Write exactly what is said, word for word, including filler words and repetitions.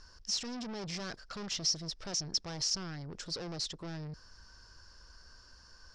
The stranger made Jacques conscious of his presence by a sigh which was almost a groan.